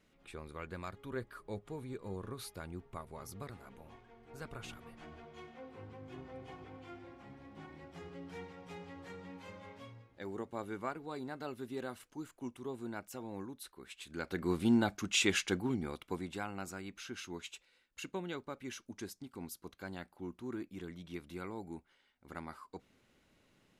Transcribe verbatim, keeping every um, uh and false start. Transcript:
Ksiądz Waldemar Turek opowie o rozstaniu Pawła z Barnabą. Zapraszamy. Europa wywarła i nadal wywiera wpływ kulturowy na całą ludzkość, dlatego winna czuć się szczególnie odpowiedzialna za jej przyszłość, przypomniał papież uczestnikom spotkania Kultury i Religie w dialogu w ramach